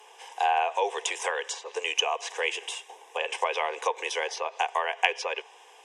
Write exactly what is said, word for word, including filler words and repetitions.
Uh, over two-thirds of the new jobs created by Enterprise Ireland companies are outside, are outside of